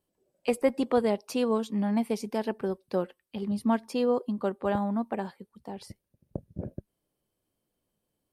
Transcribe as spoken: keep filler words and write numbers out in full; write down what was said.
Este tipo de archivos no necesita reproductor, el mismo archivo incorpora uno para ejecutarse.